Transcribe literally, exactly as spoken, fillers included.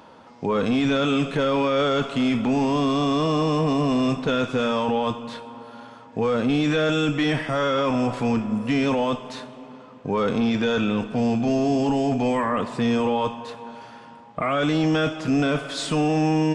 وإذا الكواكب انتثرت وإذا البحار فجرت وإذا القبور بعثرت علمت نفس